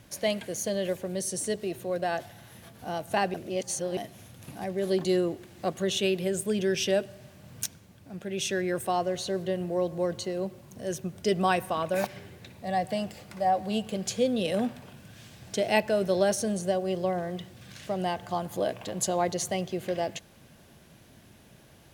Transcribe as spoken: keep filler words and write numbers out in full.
Thank the senator from Mississippi for that uh, fabulous event. I really do appreciate his leadership. I'm pretty sure your father served in World War Two, as did my father. And I think that we continue to echo the lessons that we learned from that conflict. And so I just thank you for that.